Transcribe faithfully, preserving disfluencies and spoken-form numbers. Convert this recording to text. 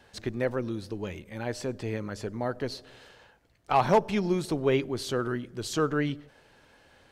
could never lose the weight. And I said to him, I said, Marcus, I'll help you lose the weight with surgery. The surgery